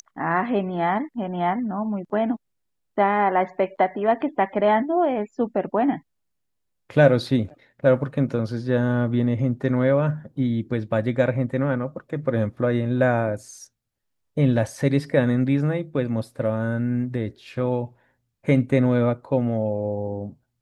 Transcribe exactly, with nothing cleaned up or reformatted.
Ah, genial, genial, ¿no? Muy bueno. O sea, la expectativa que está creando es súper buena. Claro, sí, claro, porque entonces ya viene gente nueva y pues va a llegar gente nueva, ¿no? Porque, por ejemplo, ahí en las, en las series que dan en Disney, pues mostraban, de hecho, gente nueva como